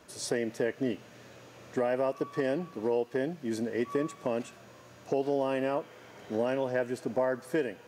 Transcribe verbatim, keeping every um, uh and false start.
It's the same technique. Drive out the pin, the roll pin, using an eighth inch punch, pull the line out, the line will have just a barbed fitting.